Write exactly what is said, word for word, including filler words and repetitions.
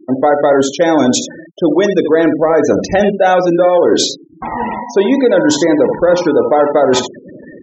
on Firefighters Challenge to win the grand prize of ten thousand dollars. So you can understand the pressure the firefighters